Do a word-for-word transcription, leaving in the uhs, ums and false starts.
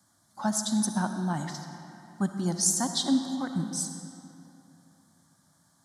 Questions about life would be of such importance